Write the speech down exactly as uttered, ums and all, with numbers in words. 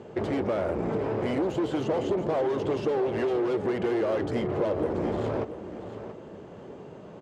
I T man. He uses his awesome powers to solve your everyday I T problems.